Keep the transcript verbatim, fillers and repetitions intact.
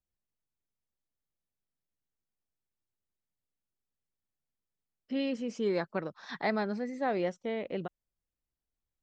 Sí, sí, sí, de acuerdo. Además, no sé si sabías que el